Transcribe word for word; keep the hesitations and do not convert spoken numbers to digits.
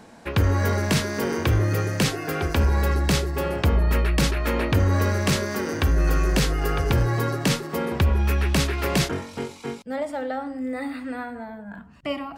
No les he hablado nada, nada, nada, nada. Pero